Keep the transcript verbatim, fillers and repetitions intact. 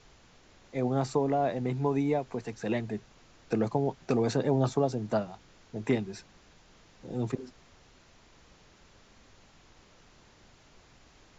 en una sola, el mismo día, pues excelente. Te lo, es como, te lo ves en una sola sentada, ¿me entiendes? En un fin-